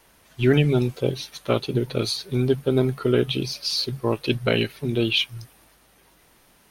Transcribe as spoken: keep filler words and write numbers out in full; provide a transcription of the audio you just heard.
Unimontes started out as independent colleges supported by a foundation.